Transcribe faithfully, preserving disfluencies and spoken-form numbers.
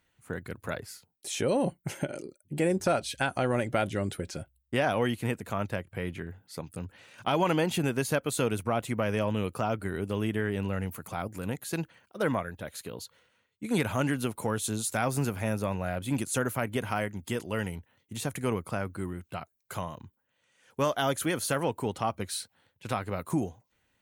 for a good price. Sure. Get in touch at Ironic Badger on Twitter. Yeah, or you can hit the contact page or something. I want to mention that this episode is brought to you by the all-new Cloud Guru, the leader in learning for cloud, Linux, and other modern tech skills. You can get hundreds of courses, thousands of hands-on labs. You can get certified, get hired, and get learning. You just have to go to a cloud guru dot com. Well, Alex, we have several cool topics to talk about. Cool.